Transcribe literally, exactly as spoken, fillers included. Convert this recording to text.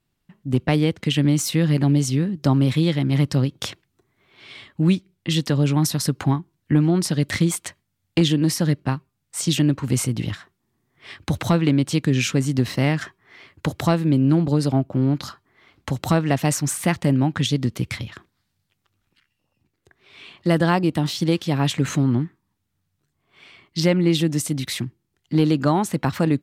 des paillettes que je mets sur et dans mes yeux, dans mes rires et mes rhétoriques. Oui, je te rejoins sur ce point, le monde serait triste et je ne serais pas si je ne pouvais séduire. Pour preuve les métiers que je choisis de faire, pour preuve mes nombreuses rencontres, pour preuve la façon certainement que j'ai de t'écrire. La drague est un filet qui arrache le fond, non ? J'aime les jeux de séduction, l'élégance et parfois le